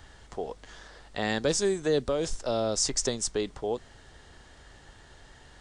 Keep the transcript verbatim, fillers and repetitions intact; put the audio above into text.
port. And basically they're both uh, sixteen speed port.